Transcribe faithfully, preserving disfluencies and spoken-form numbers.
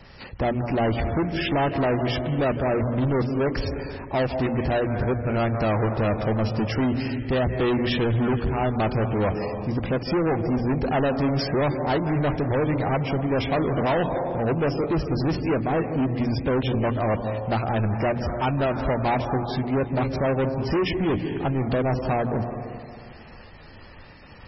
Dann gleich fünf schlaggleiche Spieler bei minus sechs auf dem geteilten dritten Rang, darunter Thomas Detree, der belgische Lokalmatador. Diese Platzierungen, die sind allerdings ja, eigentlich nach dem heutigen Abend schon wieder Schall und Rauch. Warum das so ist, das wisst ihr, weil eben dieses Belgian Knockout nach einem ganz anderen Format funktioniert, nach zwei Runden C-Spiel an den Donnerstag und